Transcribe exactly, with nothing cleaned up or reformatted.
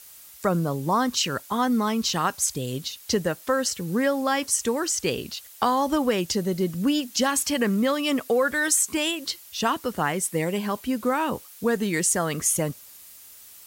From the launch your online shop stage to the first real-life store stage, all the way to the did we just hit a million orders stage, Shopify's there to help you grow. Whether you're selling cent-